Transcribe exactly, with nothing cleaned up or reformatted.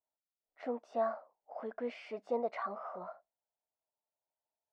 终将回归时间的长河。